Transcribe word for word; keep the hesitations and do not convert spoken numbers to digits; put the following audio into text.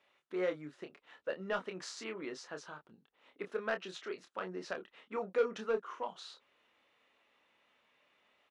Fear you think that nothing serious has happened. If the magistrates find this out, you'll go to the cross.